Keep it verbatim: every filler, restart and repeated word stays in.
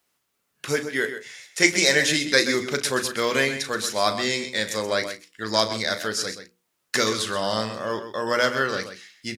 put your take the energy that you would put towards building, towards lobbying, and if the, like your lobbying efforts like goes wrong or or whatever, like you